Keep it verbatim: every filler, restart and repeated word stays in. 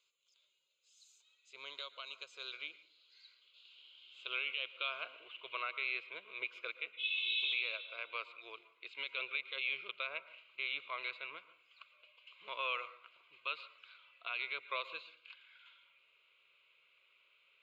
Cement और पानी का स्लरी स्लरी टाइप का है, उसको बना के ये इसमें मिक्स करके दिया जाता है बस गोल। इसमें कंक्रीट का यूज होता है डीजी फाउंडेशन में। और बस आगे का प्रोसेस